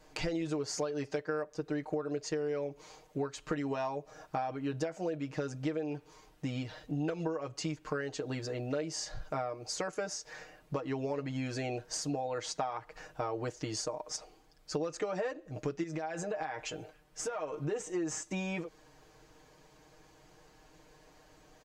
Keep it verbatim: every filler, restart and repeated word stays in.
Can use it with slightly thicker, up to three quarter material, works pretty well. Uh, but you're definitely, because given the number of teeth per inch, it leaves a nice um, surface, but you'll want to be using smaller stock uh, with these saws. So let's go ahead and put these guys into action. So this is Steve